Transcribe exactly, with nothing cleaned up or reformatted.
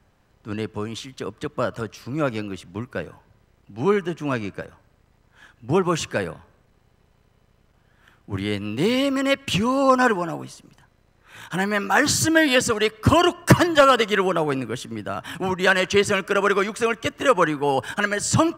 눈에 보이는 실제 업적보다 더 중요하게 한 것이 뭘까요? 무엇을 더 중요하게 할까요? 뭘 보실까요? 우리의 내면의 변화를 원하고 있습니다. 하나님의 말씀에 의해서 우리 거룩한 자가 되기를 원하고 있는 것입니다. 우리 안에 죄성을 끌어버리고 육성을 깨뜨려버리고 하나님의 성